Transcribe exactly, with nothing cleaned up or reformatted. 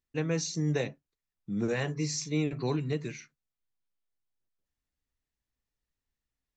modellemesinde mühendisliğin rolü nedir?